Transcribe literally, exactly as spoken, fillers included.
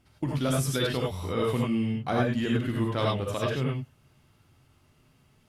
Und lasst es vielleicht noch äh, von allen, die hier mitgewirkt haben, unterzeichnen.